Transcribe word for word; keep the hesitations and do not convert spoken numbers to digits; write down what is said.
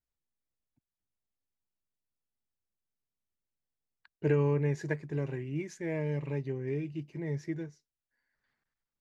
Pero necesitas que te lo revise, rayo X, ¿qué necesitas?